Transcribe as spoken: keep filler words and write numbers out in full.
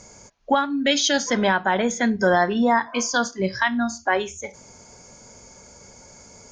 Cuán bellos se me aparecen todavía esos lejanos países